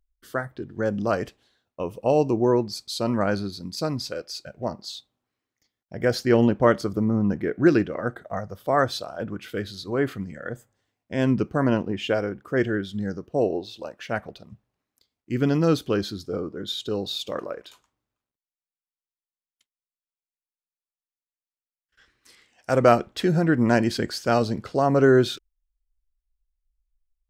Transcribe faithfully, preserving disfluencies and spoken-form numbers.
refracted red light of all the world's sunrises and sunsets at once. I guess the only parts of the moon that get really dark are the far side, which faces away from the Earth, and the permanently shadowed craters near the poles, like Shackleton. Even in those places, though, there's still starlight. At about two hundred ninety-six thousand kilometers,